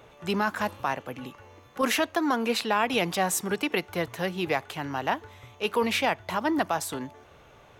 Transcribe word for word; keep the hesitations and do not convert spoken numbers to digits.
दिमाखात पार पडली. पुरुषोत्तम मंगेश लाड यांच्या स्मृतिप्रित्यर्थ ही व्याख्यानमाला एकोणीसशे अठ्ठावन्न पासून